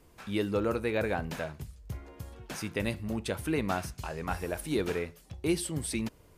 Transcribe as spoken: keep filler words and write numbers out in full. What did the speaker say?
y el dolor de garganta. Si tenés muchas flemas, además de la fiebre, es un síntoma